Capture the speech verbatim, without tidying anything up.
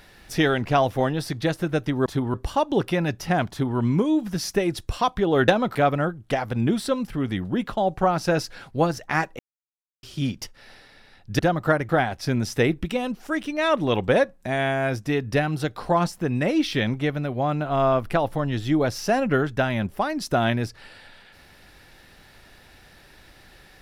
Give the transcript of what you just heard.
here in California suggested that the to Republican attempt to remove the state's popular Democrat governor, Gavin Newsom, through the recall process was at a heat. Democrats in the state began freaking out a little bit, as did Dems across the nation, given that one of California's U S senators, Dianne Feinstein, is